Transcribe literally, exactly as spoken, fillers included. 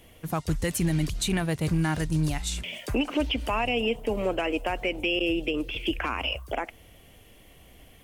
Facultății de Medicină Veterinară din Iași. Microchiparea este o modalitate de identificare. Practic,